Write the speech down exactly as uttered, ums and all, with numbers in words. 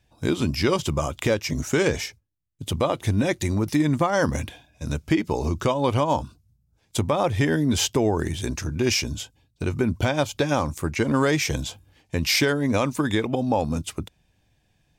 isn't just about catching fish. It's about connecting with the environment and the people who call it home. It's about hearing the stories and traditions that have been passed down for generations and sharing unforgettable moments with